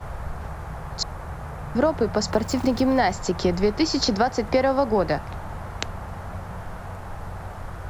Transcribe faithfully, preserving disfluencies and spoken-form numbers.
Европы по спортивной гимнастике две тысячи двадцать первого года.